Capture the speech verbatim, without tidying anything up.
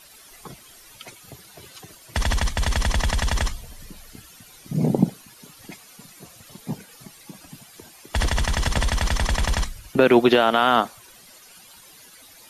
बे रुक जाना।